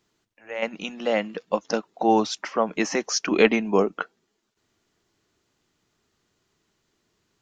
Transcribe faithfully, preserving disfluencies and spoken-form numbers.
Ran inland off the coast from Essex to Edinburgh.